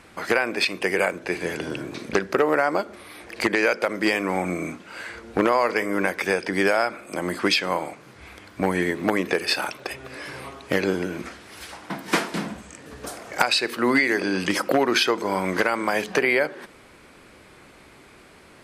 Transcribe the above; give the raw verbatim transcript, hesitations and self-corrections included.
los grandes integrantes del, del programa, que le da también un, un orden y una creatividad, a mi juicio, muy, muy interesante. Él hace fluir el discurso con gran maestría.